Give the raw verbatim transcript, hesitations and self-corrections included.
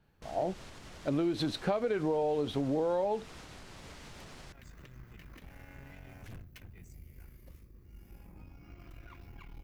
and lose its coveted role as the world